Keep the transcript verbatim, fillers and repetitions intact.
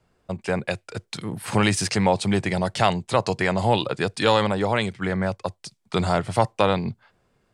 egentligen ett, ett journalistiskt klimat som lite grann har kantrat åt ena hållet. Jag, jag, menar, jag har inget problem med att, att den här författaren